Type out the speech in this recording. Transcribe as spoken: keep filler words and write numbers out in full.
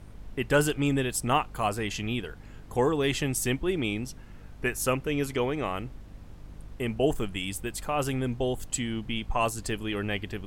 It doesn't mean that it's not causation either. Correlation simply means that something is going on in both of these that's causing them both to be positively or negatively